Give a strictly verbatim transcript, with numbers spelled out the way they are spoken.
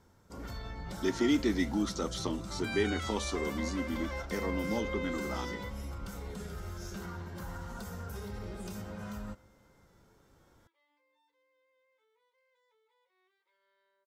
Le ferite di Gustafsson, sebbene fossero visibili, erano molto meno gravi.